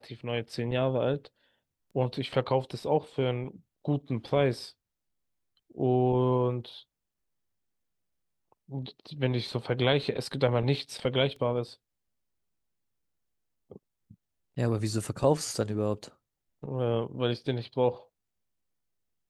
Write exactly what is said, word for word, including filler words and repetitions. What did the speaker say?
relativ neu, zehn Jahre alt. Und ich verkaufe das auch für einen guten Preis. Und wenn ich so vergleiche, es gibt einfach nichts Vergleichbares. Ja, aber wieso verkaufst du es dann überhaupt? Äh, weil ich den nicht brauche.